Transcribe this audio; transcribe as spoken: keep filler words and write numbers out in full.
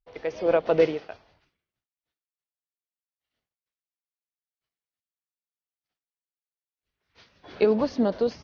Che sura padaryta. Ilgus metus